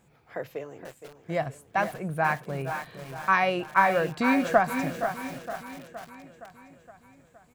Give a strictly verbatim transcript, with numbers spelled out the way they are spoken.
her feelings. Her feelings. Yes, that's yes, exactly. That's exactly. I, I do trust him.